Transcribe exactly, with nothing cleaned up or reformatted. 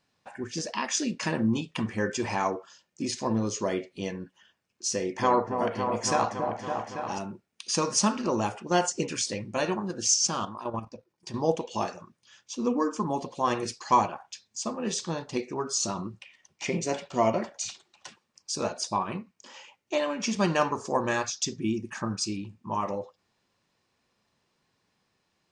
which is actually kind of neat compared to how these formulas write in, say, PowerPoint and Excel. Um, so the sum to the left, well, that's interesting, but I don't want the sum. I want the, to multiply them. So the word for multiplying is product. So I'm just going to take the word sum, change that to product. So that's fine. And I'm going to choose my number format to be the currency model.